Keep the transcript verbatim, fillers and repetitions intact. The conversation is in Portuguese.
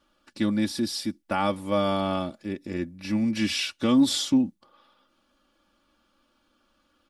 que eu necessitava é, é, de um descanso